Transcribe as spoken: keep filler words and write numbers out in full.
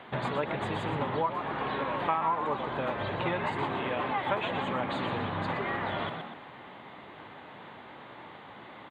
so they can see some of the work, uh, fine artwork that the, the kids and the uh, professionals are actually doing.